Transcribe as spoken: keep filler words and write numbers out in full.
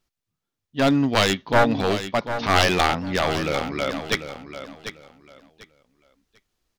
因為剛好不太冷又涼涼的